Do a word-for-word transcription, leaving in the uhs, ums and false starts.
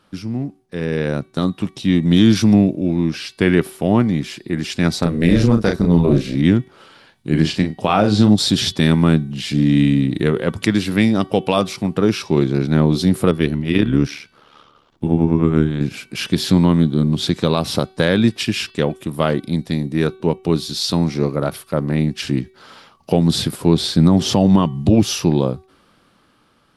É, tanto que mesmo os telefones, eles têm essa mesma tecnologia, eles têm quase um sistema de... É, é porque eles vêm acoplados com três coisas, né? Os infravermelhos, os... esqueci o nome do não sei o que lá, satélites, que é o que vai entender a tua posição geograficamente como se fosse não só uma bússola,